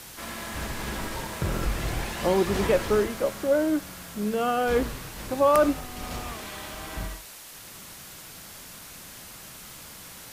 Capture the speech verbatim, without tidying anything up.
Oh, did he get through? He got through? No. Come on.